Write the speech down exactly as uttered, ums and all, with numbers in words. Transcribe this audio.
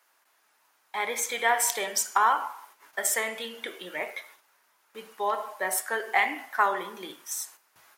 Aristida stems are ascending to erect, with both basal and cauline leaves.